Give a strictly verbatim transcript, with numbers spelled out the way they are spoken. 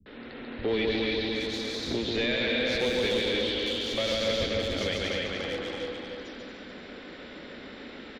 pois os eram por Deus para sempre. Amém.